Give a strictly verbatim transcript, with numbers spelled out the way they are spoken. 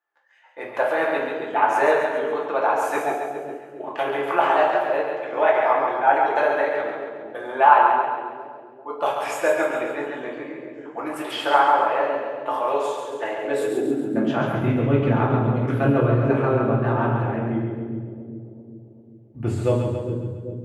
انت فاهم ال- العذاب اللي كنت بتعذبه، وكان بيقولوا عليا تفاهات اللي هو يا جدعان بالله عليكم ثلاث دقايق كمان بالله عليكم، وانت هتستنى من الاثنين للاثنين وننزل الشارع انا وعيالي، انت خلاص ده هيتمسكوا، ده مش عارف ايه، ده مايكل عمل مايكل خلى وقتها حاول بعدها عدى عادي. بالظبط.